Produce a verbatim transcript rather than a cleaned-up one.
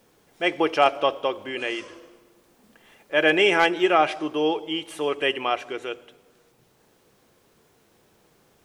Megbocsáttattak bűneid. Erre néhány írástudó így szólt egymás között.